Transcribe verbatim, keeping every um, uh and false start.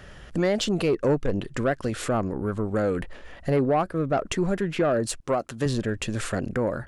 The mansion gate opened directly from River Road, and a walk of about two hundred yards brought the visitor to the front door.